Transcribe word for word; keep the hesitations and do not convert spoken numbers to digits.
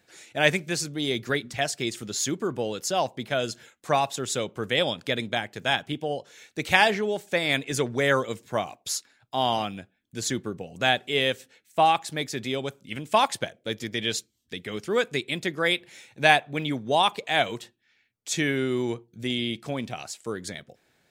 And I think this would be a great test case for the Super Bowl itself because props are so prevalent. Getting back to that, people, the casual fan is aware of props on the Super Bowl. That if Fox makes a deal with even Fox Bet, like they just, they go through it, they integrate that when you walk out to the coin toss, for example,